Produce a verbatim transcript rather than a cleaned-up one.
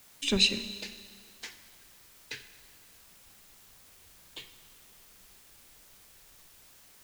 w czasie.